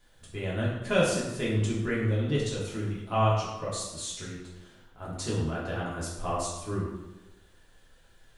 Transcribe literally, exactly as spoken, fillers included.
to be an accursed thing to bring the litter through the arch across the street until Madame has passed through.